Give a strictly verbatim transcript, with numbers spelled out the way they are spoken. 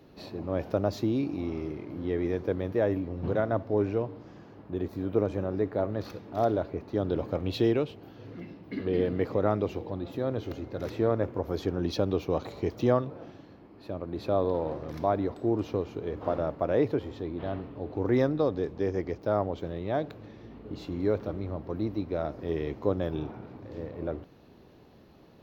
No es tan así y, y evidentemente hay un gran apoyo del Instituto Nacional de Carnes a la gestión de los carniceros, eh, mejorando sus condiciones, sus instalaciones, profesionalizando su gestión. Se han realizado varios cursos eh, para, para esto y seguirán ocurriendo de, desde que estábamos en el I N A C y siguió esta misma política eh, con el, eh, el actual.